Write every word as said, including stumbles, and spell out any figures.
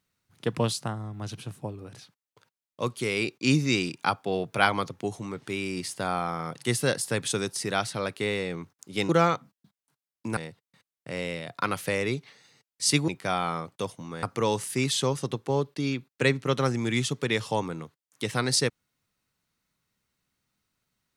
και πώς θα μαζέψω followers. Οκ, okay, ήδη από πράγματα που έχουμε πει στα, και στα, στα επεισόδια της σειράς, αλλά και γενικά να ε, αναφέρει. Σίγουρα το έχουμε. Να προωθήσω, θα το πω ότι πρέπει πρώτα να δημιουργήσω περιεχόμενο. Και θα είναι σε